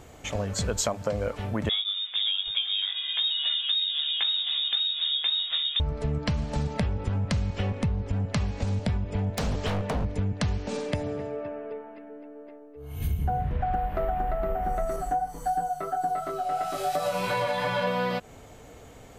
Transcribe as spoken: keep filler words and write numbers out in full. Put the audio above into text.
It's, it's something that we did.